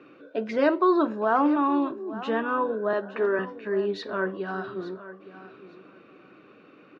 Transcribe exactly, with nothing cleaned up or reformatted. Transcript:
Examples of well-known general web directories are Yahoo!